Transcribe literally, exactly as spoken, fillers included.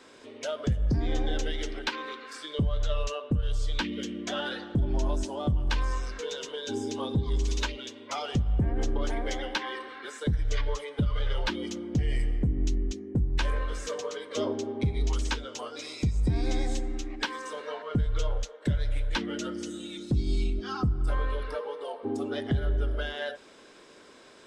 Got me, me and that Megan Bikini. She know I got all her bread, she know it. Got it. I'ma also have a piece. It's been a minute since my niggas did it. Howdy. Boy, he make a million. Yes, I keep it, boy, he done made a million. Yeah. And if somewhere to go, anyone sending my these, these. Niggas don't know where to go. Gotta keep giving up. Time to go double though. Till they add up the math.